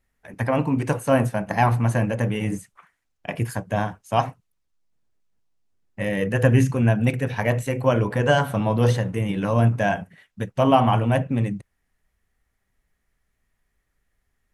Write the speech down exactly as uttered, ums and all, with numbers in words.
انت كمان كمبيوتر ساينس، فانت عارف مثلا داتابيز، اكيد خدتها صح؟ الداتابيز كنا بنكتب حاجات سيكوال وكده، فالموضوع شدني، اللي هو انت بتطلع معلومات من